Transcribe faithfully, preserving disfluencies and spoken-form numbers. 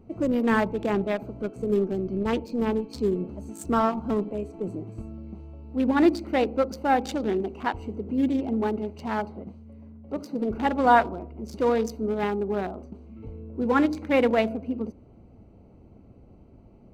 Jacqueline and I began Barefoot Books in England in nineteen ninety-two as a small, home-based business. We wanted to create books for our children that captured the beauty and wonder of childhood, books with incredible artwork and stories from around the world. We wanted to create a way for people to